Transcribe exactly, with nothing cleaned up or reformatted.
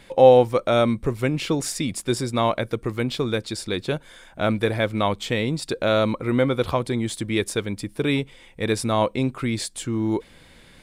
of um, provincial seats. This is now at the provincial legislature um, that have now changed. Um, remember that Gauteng used to be at seventy-three. It is now increased to